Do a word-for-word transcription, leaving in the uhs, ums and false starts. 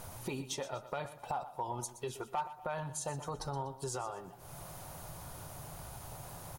feature of both platforms is the backbone central tunnel design.